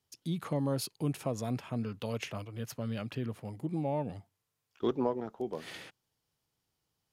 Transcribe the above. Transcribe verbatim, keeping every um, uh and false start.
E-Commerce und Versandhandel Deutschland. Und jetzt bei mir am Telefon. Guten Morgen. Guten Morgen, Herr Kober.